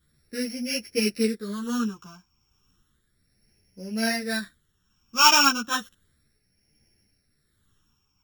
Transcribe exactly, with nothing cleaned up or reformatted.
無事に生きていけると思うのか？お前がわらわの助け